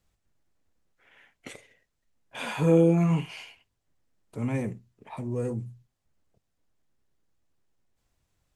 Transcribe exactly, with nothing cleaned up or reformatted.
آه، تمام، حلو أوي.